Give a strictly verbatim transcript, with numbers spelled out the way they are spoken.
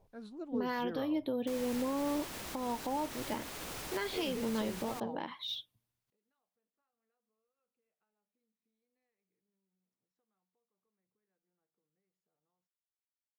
مردای دوره ما آقا بودن، نه حیوانای باغ وحش.